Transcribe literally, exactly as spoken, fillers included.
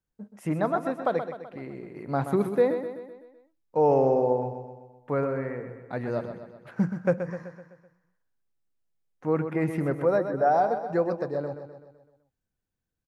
Si nada más es para que me asuste o puede ayudarme. Porque si me puede ayudar, yo votaría lo.